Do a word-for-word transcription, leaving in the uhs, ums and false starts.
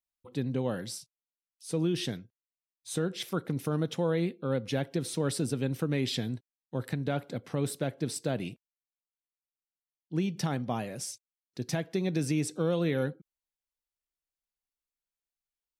indoors. Solution: search for confirmatory or objective sources of information or conduct a prospective study. Lead time bias: detecting a disease earlier